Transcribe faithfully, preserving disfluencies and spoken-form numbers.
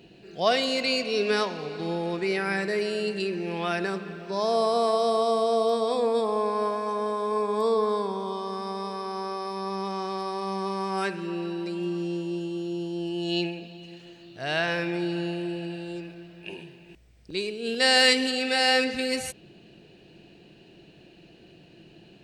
غير المغضوب عليهم ولا الضالين آمين. لله ما في